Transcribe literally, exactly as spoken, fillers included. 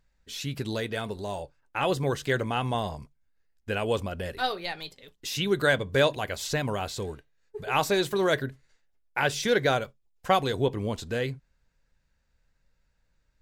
She could lay down the law. I was more scared of my mom than I was my daddy. Oh, yeah, me too. She would grab a belt like a samurai sword. But I'll say this for the record. I should have got a, probably a whooping once a day.